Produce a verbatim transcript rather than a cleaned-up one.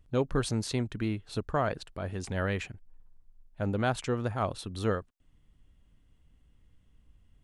No person seemed to be surprised by his narration, and the master of the house observed,